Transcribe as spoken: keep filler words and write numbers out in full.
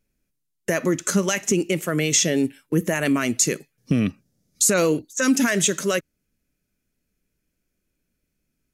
that we're collecting information with that in mind, too. Hmm. So sometimes you're collecting